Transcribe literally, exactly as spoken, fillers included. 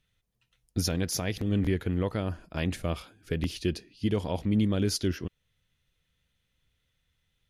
Seine Zeichnungen wirken locker, einfach, verdichtet, jedoch auch minimalistisch und